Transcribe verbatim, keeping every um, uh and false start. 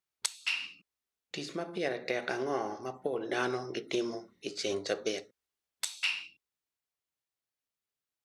Tic ma pire tek angö ma pol dano gitimo ï ceng cabit?